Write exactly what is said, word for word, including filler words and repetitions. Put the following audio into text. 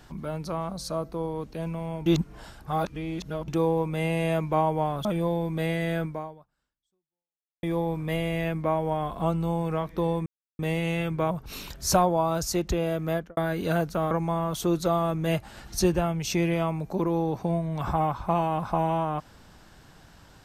benza sato teno hari do me bawa yo me bawa yo me bawa anurakto me bawa sawa site metra yaharma suza me sidam shiriam kuru hung ha ha ha